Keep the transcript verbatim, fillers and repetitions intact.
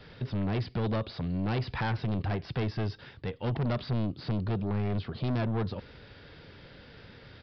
Some nice build-up, some nice passing in tight spaces. They opened up some, some good lanes. Raheem Edwards